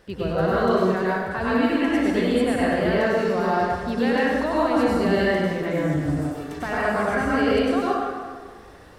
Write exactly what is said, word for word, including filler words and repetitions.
Cuando busca a vivir una experiencia de realidad virtual y ver cómo es su día de entrenamiento. Para conversar de esto,